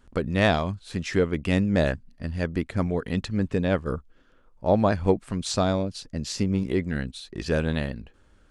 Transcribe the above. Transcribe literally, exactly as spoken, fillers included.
But now, since you have again met and have become more intimate than ever, all my hope from silence and seeming ignorance is at an end.